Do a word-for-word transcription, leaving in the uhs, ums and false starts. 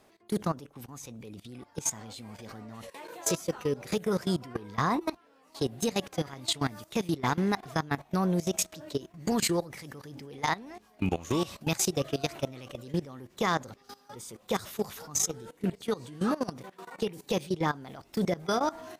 tout en découvrant cette belle ville et sa région environnante. C'est ce que Grégory Douelane, qui est directeur adjoint du Cavillam, va maintenant nous expliquer. Bonjour Grégory Douelane. Bonjour. Merci d'accueillir Canal Académie dans le cadre de ce carrefour français des cultures du monde qu'est le Cavillam. Alors tout d'abord,